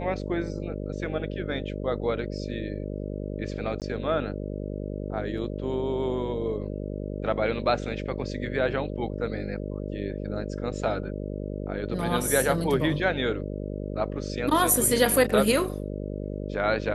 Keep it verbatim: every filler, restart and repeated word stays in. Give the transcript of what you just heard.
as coisas na semana que vem, tipo, agora que se, esse final de semana, aí eu tô trabalhando bastante pra conseguir viajar um pouco também, né? Porque dá uma descansada. Aí eu tô pretendendo Nossa, viajar muito pro Rio bom. de Janeiro, lá pro centro. Nossa, né, do você Rio, já foi pro sabe? Rio? Já, já.